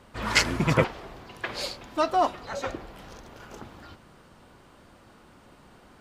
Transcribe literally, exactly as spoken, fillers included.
スタート。